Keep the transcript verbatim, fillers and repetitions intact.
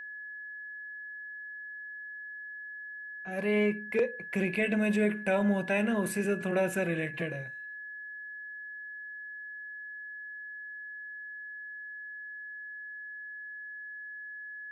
अरे, क्रिकेट में जो एक टर्म होता है ना, उसी से थोड़ा सा रिलेटेड है।